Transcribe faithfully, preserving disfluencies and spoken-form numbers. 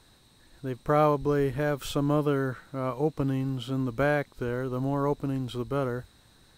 They probably have some other uh, openings in the back there. The more openings the better.